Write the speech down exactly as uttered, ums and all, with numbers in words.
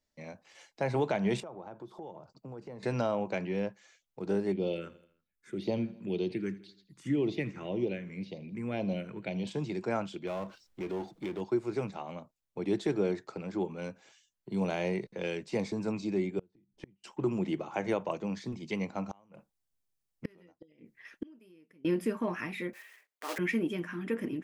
但是我感觉效果还不错。通过健身呢，我感觉我的这个，首先我的这个肌肉的线条越来越明显，另外呢，我感觉身体的各项指标也都也都恢复正常了。我觉得这个可能是我们用来呃健身增肌的一个最初的目的吧，还是要保证身体健健康康的。对对对，目的肯定最后还是保证身体健康，这肯定